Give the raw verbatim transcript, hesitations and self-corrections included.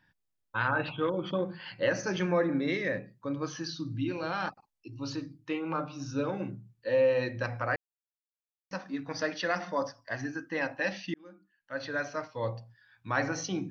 Ah, show, show. Essa de uma hora e meia, quando você subir lá, você tem uma visão é, da praia e consegue tirar foto. Às vezes tem até fila para tirar essa foto. Mas assim,